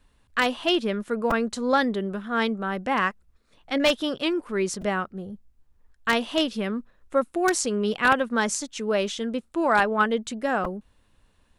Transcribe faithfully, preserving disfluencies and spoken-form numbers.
I hate him for going to London behind my back and making inquiries about me. I hate him for forcing me out of my situation before I wanted to go.